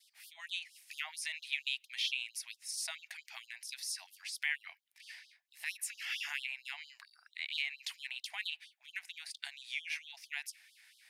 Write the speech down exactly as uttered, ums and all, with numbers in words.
forty thousand unique machines with some components of Silver Sparrow. That's a high number. In twenty twenty, one of the most unusual threats